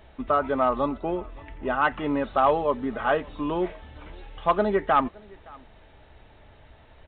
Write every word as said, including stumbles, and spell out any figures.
जनता जनार्दन को यहाँ के नेताओं और विधायक लोग ठगने के काम